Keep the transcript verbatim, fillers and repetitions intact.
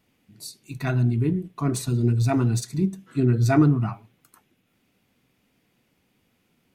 I cada nivell consta d'un examen escrit i un examen oral.